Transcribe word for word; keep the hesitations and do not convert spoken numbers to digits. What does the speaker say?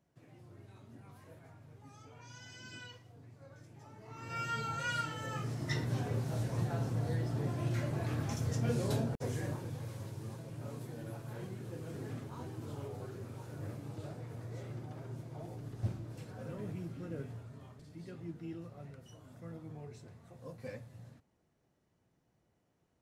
B W Beetle on the front of a motorcycle. Okay.